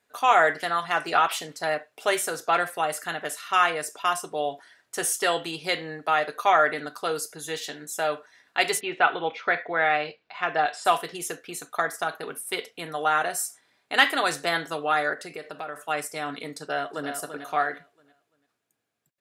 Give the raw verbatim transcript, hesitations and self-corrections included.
card, then I'll have the option to place those butterflies kind of as high as possible to still be hidden by the card in the closed position. So I just used that little trick where I had that self-adhesive piece of cardstock that would fit in the lattice. And I can always bend the wire to get the butterflies down into the limits of the card.